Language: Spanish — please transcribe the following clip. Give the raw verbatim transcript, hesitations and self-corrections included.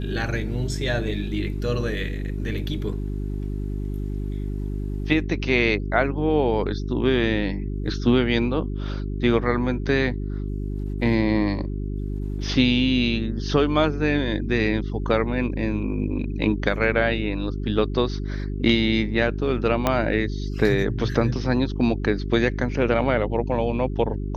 la renuncia del director de, del equipo. Fíjate que algo estuve, estuve viendo, digo, realmente eh, sí soy más de, de enfocarme en, en, en carrera y en los pilotos, y ya todo el drama, este, pues tantos años como que después ya cansa el drama de la Fórmula uno por